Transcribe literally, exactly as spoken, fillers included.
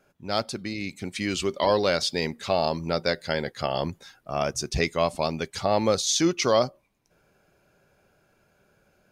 not to be confused with our last name, Kam, not that kind of Kam. Uh, it's a takeoff on the Kama Sutra.